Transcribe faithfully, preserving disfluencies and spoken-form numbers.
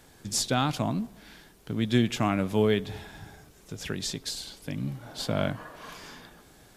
start on, but we do try and avoid the three six thing. So